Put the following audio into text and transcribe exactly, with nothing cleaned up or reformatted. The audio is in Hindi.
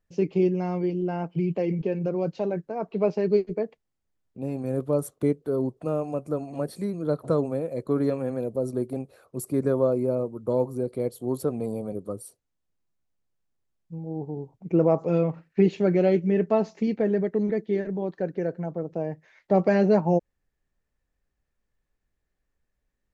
से खेलना वेलना फ्री टाइम के अंदर वो अच्छा लगता है? आपके पास है कोई पेट? नहीं, मेरे पास पेट उतना मतलब मछली रखता हूँ मैं, एक्वेरियम है मेरे पास, लेकिन उसके अलावा या डॉग्स या कैट्स वो सब नहीं है मेरे पास। ओहो, मतलब आप फिश वगैरह एक मेरे पास थी पहले, बट उनका केयर बहुत करके रखना पड़ता है। तो आप एज ए